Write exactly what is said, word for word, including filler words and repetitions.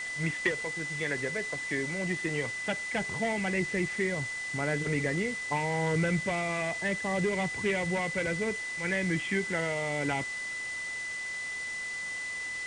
Mister faut que tu gagnes le diabète parce que mon Dieu Seigneur, ça fait quatre ans mal essayé faire, mal jamais gagné. En même pas un quart d'heure après avoir appelé les autres, on a un monsieur qui l'a